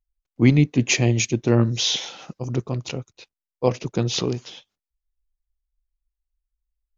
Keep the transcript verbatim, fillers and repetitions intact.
We need to change the terms of the contract or to cancel it.